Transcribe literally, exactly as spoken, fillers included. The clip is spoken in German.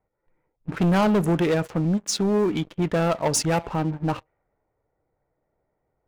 Im Finale wurde er von Mitsuo Ikeda aus Japan nach